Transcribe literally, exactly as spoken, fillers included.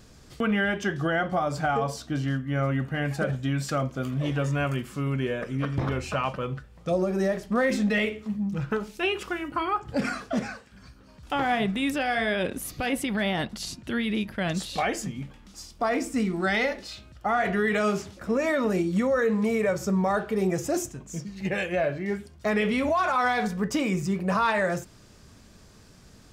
When you're at your grandpa's house because you you know your parents had to do something, he doesn't have any food yet. He didn't go shopping. Don't look at the expiration date. Thanks, Grandpa. All right, these are Spicy Ranch three D Crunch. Spicy? Spicy Ranch? All right, Doritos, clearly you're in need of some marketing assistance. yeah, yeah. And if you want our expertise, you can hire us.